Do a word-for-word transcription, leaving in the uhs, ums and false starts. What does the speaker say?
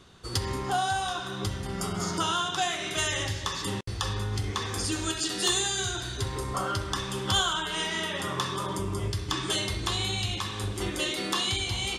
Oh, oh baby, do what you do. Oh yeah, you make me, you make me